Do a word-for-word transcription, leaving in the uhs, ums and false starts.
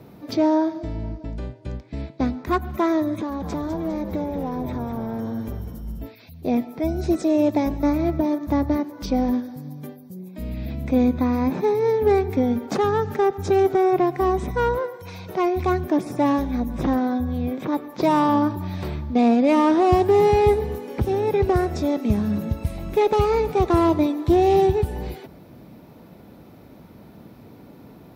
저, 난 가까운 서점에 들어서 예쁜 시집에 내 맘 담았죠. 그 다음엔 근처 컵집 들어가서 빨간 꽃상 한 송이 샀죠. 내려오는 비를 맞으며 그대가 가는 길